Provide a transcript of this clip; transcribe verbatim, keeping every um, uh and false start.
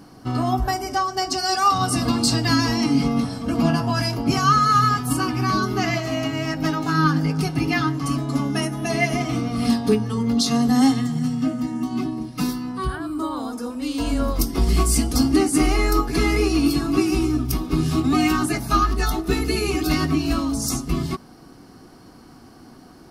Come di donne generose non ce n'è, rubo l'amore in piazza grande, meno male che briganti come me qui non ce n'è. A modo mio siento un deseo querido mío, me hace falta un pedirle a Dios.